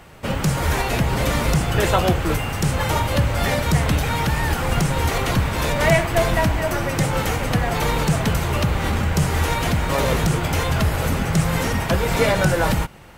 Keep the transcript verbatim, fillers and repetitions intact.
Sesamo float. Kaya float lang yung available kasi wala ko ito. At least kaya ano na lang.